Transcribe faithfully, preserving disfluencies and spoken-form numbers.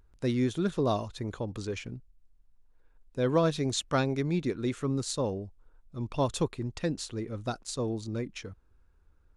They used little art in composition. Their writing sprang immediately from the soul and partook intensely of that soul's nature.